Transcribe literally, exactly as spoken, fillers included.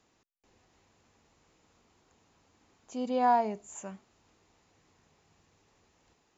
теряется